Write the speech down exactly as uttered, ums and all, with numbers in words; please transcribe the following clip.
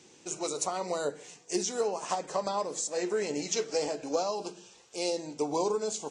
was a time where Israel had come out of slavery in Egypt. They had dwelled in the wilderness for